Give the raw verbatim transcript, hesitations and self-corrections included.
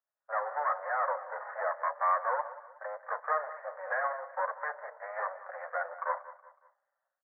La unua jaron de sia papado li proklamis jubileon por peti Dion pri venko.